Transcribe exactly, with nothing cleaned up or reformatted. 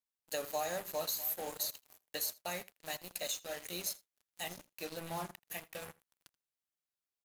The wire was forced despite many casualties and Guillemont entered.